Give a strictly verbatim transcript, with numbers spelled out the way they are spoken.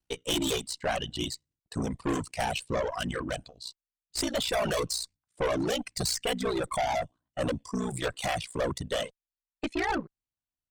eighty-eight strategies to improve cash flow on your rentals. See the show notes for a link to schedule your call and improve your cash flow today. If you're a